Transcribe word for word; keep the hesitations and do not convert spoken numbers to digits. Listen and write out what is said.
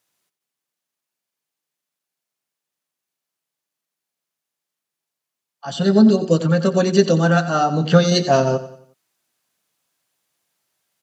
আসলে বন্ধু, প্রথমে তো বলি যে তোমার আহ, মুখে ওই আহ,